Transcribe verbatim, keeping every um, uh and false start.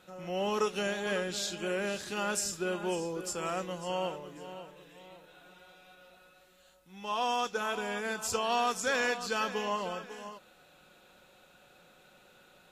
مرغ عشق خسته و تنهای مادر تازه جوان